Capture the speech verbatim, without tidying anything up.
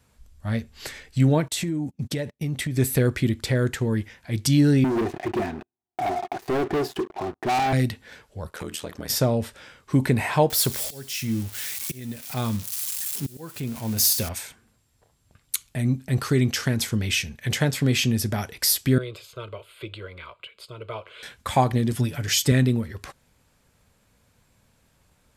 right? You want to get into the therapeutic territory, ideally with, again, a therapist or guide or coach like myself who can help support you in um, working on this stuff and, and creating transformation. And transformation is about experience. It's not about figuring out. It's not about cognitively understanding what your